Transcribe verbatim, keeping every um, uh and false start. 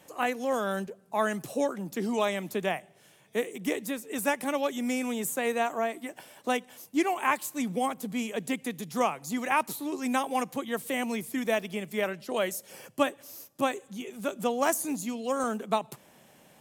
I learned are important to who I am today. It, it just, is that kind of what you mean when you say that, right? Like, you don't actually want to be addicted to drugs. You would absolutely not want to put your family through that again if you had a choice. But, but you, the, the lessons you learned about